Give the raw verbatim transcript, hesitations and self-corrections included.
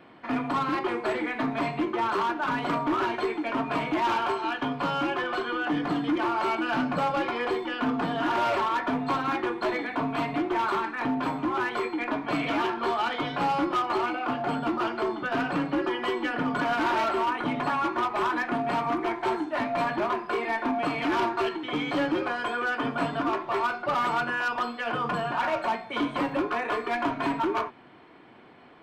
பட்டியது பெருகணுமே நம்ம